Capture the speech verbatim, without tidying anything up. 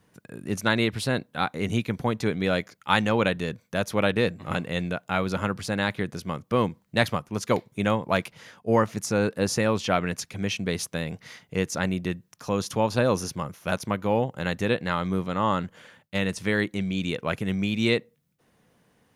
it's ninety-eight percent, uh, and he can point to it and be like, I know what I did. That's what I did. Mm-hmm. and, and I was one hundred percent accurate this month. Boom. Next month, let's go. You know, like, or if it's a, a sales job and it's a commission-based thing, it's I need to close twelve sales this month. That's my goal, and I did it. Now I'm moving on, and it's very immediate, like an immediate